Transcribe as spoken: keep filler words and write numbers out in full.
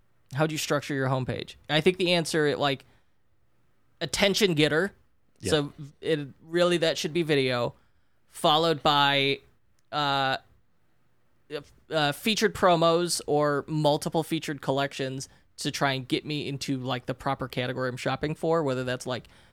How do you structure your homepage? I think the answer, like, attention getter. Yep. So it really that should be video, followed by uh, uh, featured promos or multiple featured collections to try and get me into like the proper category I'm shopping for, whether that's like